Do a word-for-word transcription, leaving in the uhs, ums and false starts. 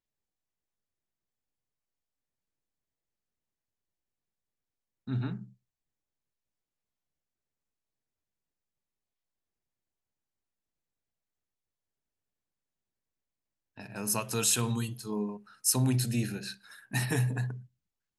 Uhum. É, os atores são muito, são muito divas.